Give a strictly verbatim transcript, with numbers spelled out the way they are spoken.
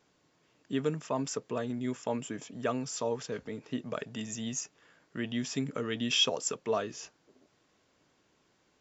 even farms supplying new forms with young sows have been hit by disease reducing already short supplies